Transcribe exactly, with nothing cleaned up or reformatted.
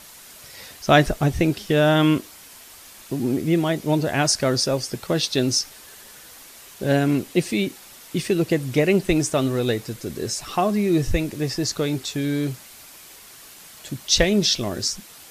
So I, th I think um, we might want to ask ourselves the questions. Um, if we, if you look at getting things done related to this, how do you think this is going to to change, Lars?